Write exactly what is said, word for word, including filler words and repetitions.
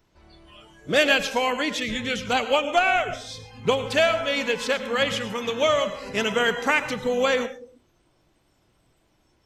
Man, that's far-reaching. You just, that one verse. Don't tell me that separation from the world in a very practical way